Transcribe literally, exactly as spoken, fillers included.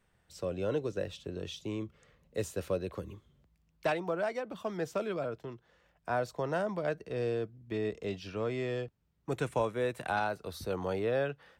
سالیان گذشته داشتیم استفاده کنیم. در این باره اگر بخوام مثالی رو براتون عرض کنم، باید به اجرای متفاوت از اوسترمایر